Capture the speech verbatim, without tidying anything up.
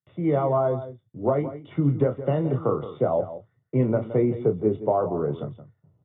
key allies' right to defend herself in the face of this barbarism.